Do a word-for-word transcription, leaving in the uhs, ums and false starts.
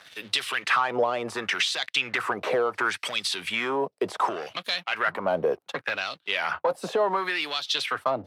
different timelines intersecting, different characters' points of view. It's cool. Okay. I'd recommend it. Check that out. Yeah. What's the show or movie that you watch just for fun?